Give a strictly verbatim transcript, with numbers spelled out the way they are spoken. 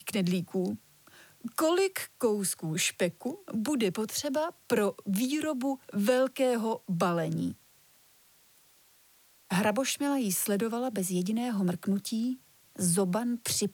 knedlíků. Kolik kousků špeku bude potřeba pro výrobu velkého balení? Hrabošmila jí sledovala bez jediného mrknutí, zoban při